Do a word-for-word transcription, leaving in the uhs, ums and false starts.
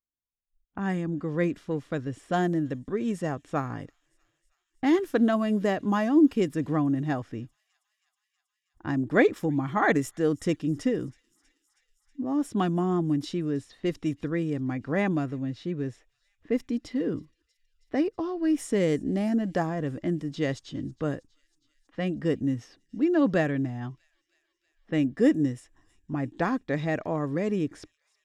I am grateful for the sun and the breeze outside, and for knowing that my own kids are grown and healthy. I'm grateful my heart is still ticking too. Lost my mom when she was fifty-three and my grandmother when she was fifty-two. They always said Nana died of indigestion, but thank goodness we know better now. Thank goodness my doctor had already explained